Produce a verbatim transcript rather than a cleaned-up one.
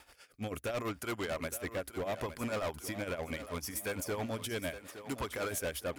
Mortarul trebuie amestecat cu apă până la obținerea unei consistențe omogene, după care se așteaptă